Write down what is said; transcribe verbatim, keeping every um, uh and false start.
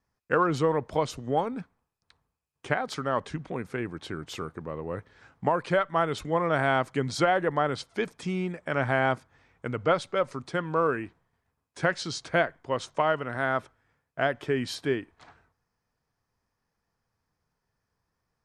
Arizona plus one. Cats are now two-point favorites here at Circa, by the way. Marquette minus one and a half. Gonzaga minus fifteen and a half. And the best bet for Tim Murray, Texas Tech plus five and a half at K-State.